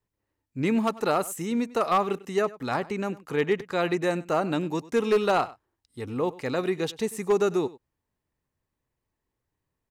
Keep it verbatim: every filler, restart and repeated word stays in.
ನಿಮ್ ಹತ್ರ ಸೀಮಿತ ಆವೃತ್ತಿಯ ಪ್ಲಾಟಿನಂ ಕ್ರೆಡಿಟ್ ಕಾರ್ಡ್ ಇದೆ ಅಂತ ನಂಗ್ ಗೊತ್ತಿರ್ಲಿಲ್ಲ. ಎಲ್ಲೋ ಕೆಲವ್ರಿಗಷ್ಟೇ ಸಿಗೋದದು.